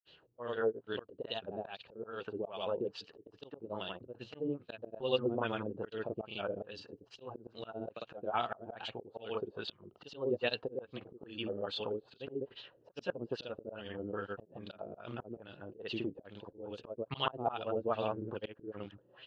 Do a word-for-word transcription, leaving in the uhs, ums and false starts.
or the death and back to Earth as well. Like it's, it's still blind. But the thing that blows my mind that they're talking about is it still hasn't left our actual solar system. Still yet to completely leave our solar system. It's a bunch of stuff that I don't remember, and uh, I'm not going to get too technical with it, but my thought was while I was in the big room,